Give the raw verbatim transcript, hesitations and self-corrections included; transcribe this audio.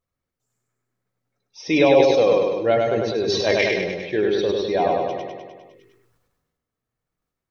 See also references section, Pure Sociology.